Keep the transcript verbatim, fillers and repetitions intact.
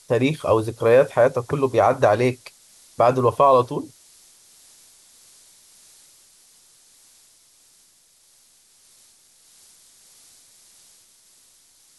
تاريخ او ذكريات حياتك كله بيعدي عليك بعد الوفاة على طول؟